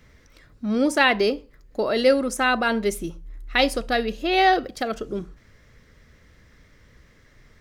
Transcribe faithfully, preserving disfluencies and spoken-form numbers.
Musa de ko e lewru Saban resi hay so tawi heewɓe caloto ɗum